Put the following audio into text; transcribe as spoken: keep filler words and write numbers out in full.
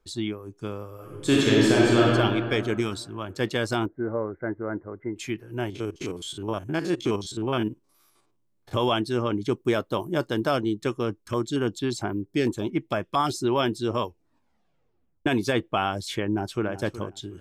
是有一个之前三十万涨一倍就六十万，再加上之后三十万投进去的，那也就九十万。那这九十万投完之后，你就不要动，要等到你这个投资的资产变成一百八十万之后，那你再把钱拿出来再投资。